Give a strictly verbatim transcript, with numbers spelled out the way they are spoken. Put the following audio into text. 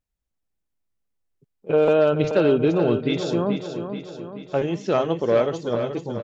Eh, mi sta deludendo moltissimo. All'inizio dell'anno però ero estremamente